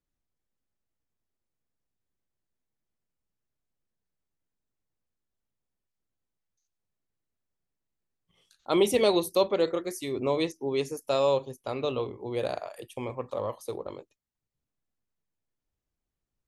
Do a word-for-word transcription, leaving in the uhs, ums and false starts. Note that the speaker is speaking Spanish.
A mí sí me gustó, pero yo creo que si no hubiese, hubiese estado gestando, lo hubiera hecho un mejor trabajo seguramente.